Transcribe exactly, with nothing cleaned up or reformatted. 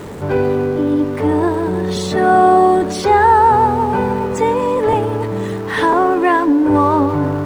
一个手脚